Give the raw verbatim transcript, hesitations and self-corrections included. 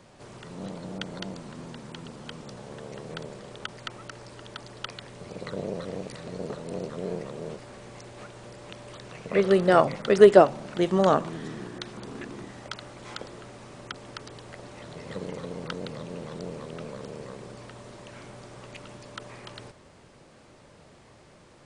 Wrigley, no. Wrigley, go. Leave him alone.